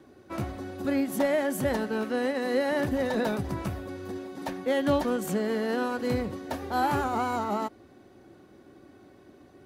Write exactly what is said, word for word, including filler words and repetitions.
Princesa da verde e non sei